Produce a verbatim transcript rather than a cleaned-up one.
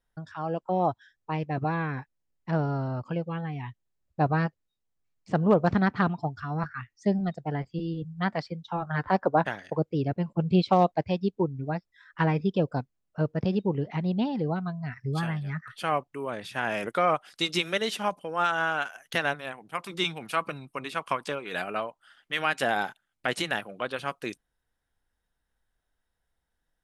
ทางเขาแล้วก็ไปแบบว่าเออเขาเรียกว่าอะไรอ่ะแบบว่าสำรวจวัฒนธรรมของเขาอะค่ะซึ่งมันจะเป็นอะไรที่น่าจะชื่นชอบนะคะถ้าเกิดว่าใช่ปกติแล้วเป็นคนที่ชอบประเทศญี่ปุ่นหรือว่าอะไรที่เกี่ยวกับเออประเทศญี่ปุ่นหรืออนิเมะหรือว่ามังงะหรือว่าใช่ครับอะไรเงี้ยค่ะชอบด้วยใช่แล้วก็จริงๆไม่ได้ชอบเพราะว่าแค่นั้นเนี่ยผมชอบจริงๆผมชอบเป็นคนที่ชอบ คัลเจอร์ อยู่แล้วแล้วไม่ว่าจะไปที่ไหนผมก็จะชอบตื่น